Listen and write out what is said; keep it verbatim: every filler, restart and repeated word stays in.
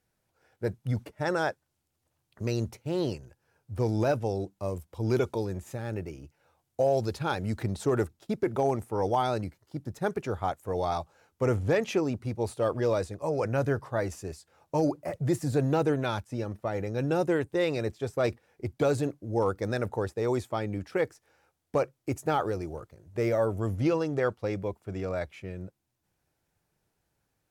that you cannot maintain the level of political insanity all the time. You can sort of keep it going for a while and you can keep the temperature hot for a while, but eventually people start realizing, oh, another crisis. Oh, this is another Nazi I'm fighting, another thing. And it's just like, it doesn't work. And then, of course, they always find new tricks, but it's not really working. They are revealing their playbook for the election.